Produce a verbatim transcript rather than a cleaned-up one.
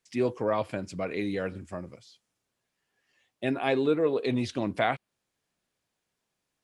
steel corral fence about eighty yards in front of us. And I literally, and he's going fast.